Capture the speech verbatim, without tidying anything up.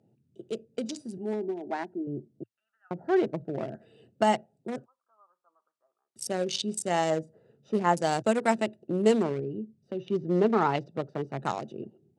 it, it just is more and more wacky. I've heard it before, but let's go over some of her statements. So she says she has a photographic memory, so she's memorized books on psychology.